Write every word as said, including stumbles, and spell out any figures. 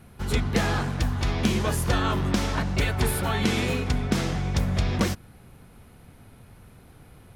Тебя и воздам обеты свои.